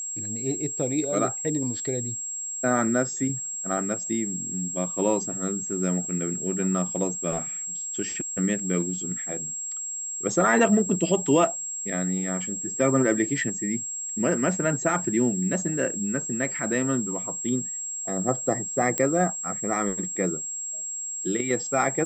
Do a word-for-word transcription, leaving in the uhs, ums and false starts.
يعني ايه ايه الطريقة اللي فلا تحل المشكلة دي؟ انا عن نفسي انا عن نفسي بقى خلاص، احنا لسه زي ما كنا بنقول ان خلاص بقى السوشيال ميديا بقى جزء من حياتنا. بس انا عايزك ممكن تحط وقت يعني عشان تستخدم الابلكيشنز دي. م- مثلا ساعه في اليوم. الناس الناس الناجحه دايما بيبقوا حاطين انا هفتح الساعه كذا عشان اعمل كذا، اللي هي الساعه كذا